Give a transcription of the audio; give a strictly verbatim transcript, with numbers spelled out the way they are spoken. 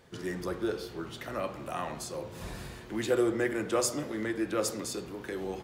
Games like this, we're just kind of up and down. So we just had to make an adjustment. We made the adjustment and said, okay, well,